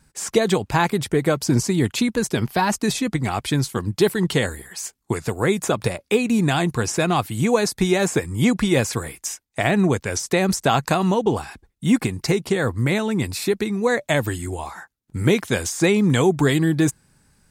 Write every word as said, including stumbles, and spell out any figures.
Schedule package pickups and see your cheapest and fastest shipping options from different carriers. With rates up to eighty-nine percent off U S P S and U P S rates. And with the Stamps dot com mobile app, you can take care of mailing and shipping wherever you are. Make the same no-brainer decision.